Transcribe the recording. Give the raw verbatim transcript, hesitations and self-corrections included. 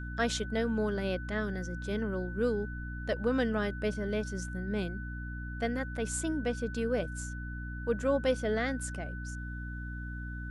I should no more lay it down as a general rule that women write better letters than men, than that they sing better duets, or draw better landscapes,